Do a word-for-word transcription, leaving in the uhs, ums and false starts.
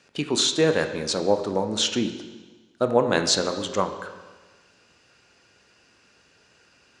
People stared at me as I walked along the street, and one man said I was drunk.